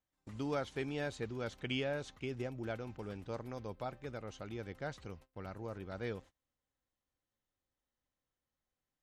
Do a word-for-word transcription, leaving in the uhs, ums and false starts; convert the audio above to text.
Dúas femias e dúas crías que deambularon polo entorno do Parque da Rosalía de Castro, pola rúa Ribadeo.